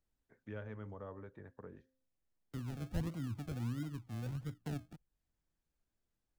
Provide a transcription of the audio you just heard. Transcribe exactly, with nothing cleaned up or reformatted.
viaje memorable tienes por allí? Pues yo recuerdo cuando fui para mí que estudiar ese aspecto,